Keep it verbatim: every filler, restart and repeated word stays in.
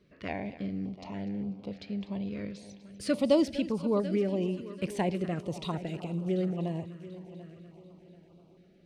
there in ten, fifteen, twenty years. So for those people who are really excited about this topic and really want to